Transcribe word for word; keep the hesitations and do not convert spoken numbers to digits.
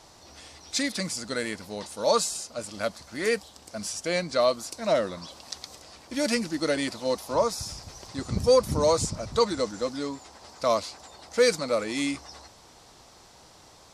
Chief thinks it's a good idea to vote for us, as it will help to create and sustain jobs in Ireland. If you think it would be a good idea to vote for us, you can vote for us at w w w dot tradesman dot I E